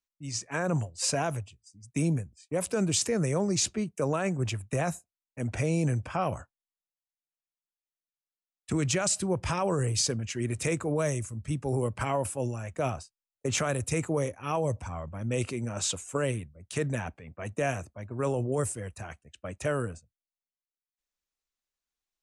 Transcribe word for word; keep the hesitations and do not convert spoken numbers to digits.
these animals, savages, these demons, you have to understand they only speak the language of death and pain and power. To adjust to a power asymmetry, to take away from people who are powerful like us, they try to take away our power by making us afraid, by kidnapping, by death, by guerrilla warfare tactics, by terrorism.